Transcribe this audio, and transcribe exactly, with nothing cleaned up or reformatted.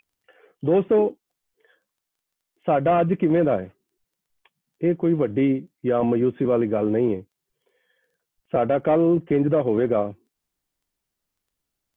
ਦੋਸਤੋ, ਸਾਡਾ ਅੱਜ ਕਿਵੇਂ ਦਾ ਹੈ? ਇਹ ਕੋਈ ਵੱਡੀ ਜਾਂ ਮਾਯੂਸੀ ਵਾਲੀ ਗੱਲ ਨਹੀਂ ਹੈ। ਸਾਡਾ ਕੱਲ ਕਿੰਝ ਦਾ ਹੋਵੇਗਾ